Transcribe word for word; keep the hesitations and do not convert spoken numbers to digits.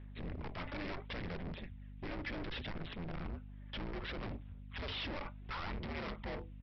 정부가 방역적이라든지 이런 표현도 쓰지 않습니다. 중국에서는 허쉬와 반동이라고